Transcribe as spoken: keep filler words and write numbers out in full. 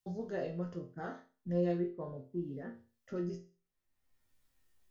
Ovuga emmotoka n'eyabika omupiira togi